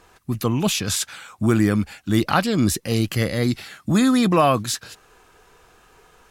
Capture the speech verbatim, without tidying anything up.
with the luscious William Lee Adams, a k a Wee Wee Blogs.